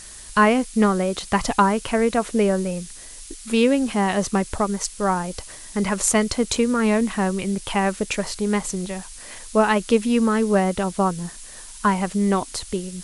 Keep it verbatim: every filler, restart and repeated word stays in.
I acknowledge that I carried off Leoline, viewing her as my promised bride, and have sent her to my own home in the care of a trusty messenger, where I give you my word of honour, I have not been